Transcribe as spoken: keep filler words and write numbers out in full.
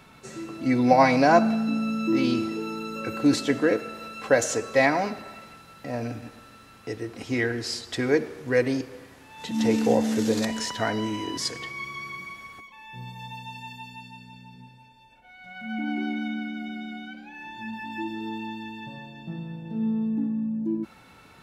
You line up the Acousti-Grip, press it down, and it adheres to it, ready to take off for the next time you use it.